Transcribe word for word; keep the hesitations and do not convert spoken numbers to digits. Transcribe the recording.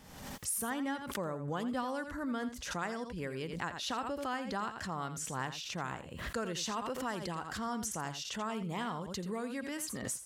Sign up for a one dollar per month trial period at shopify.com slash try. Go to shopify.com slash try now to grow your business,